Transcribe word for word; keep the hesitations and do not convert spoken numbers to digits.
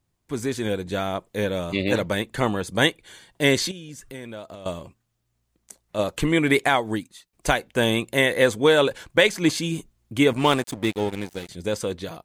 position at a job at a mm-hmm. at a bank, Commerce Bank, and she's in a, a, a community outreach type thing, and as well, basically she give money to big organizations. That's her job.